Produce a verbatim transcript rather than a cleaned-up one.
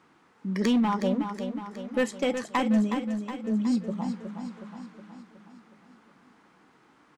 Gris marron peuvent être adnés ou libres.